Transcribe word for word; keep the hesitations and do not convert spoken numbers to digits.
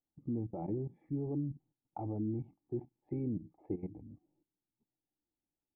Eine Weile führen, aber nicht bis zehn zählen.